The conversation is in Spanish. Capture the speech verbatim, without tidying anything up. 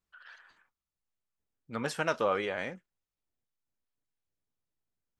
No me suena todavía, ¿eh?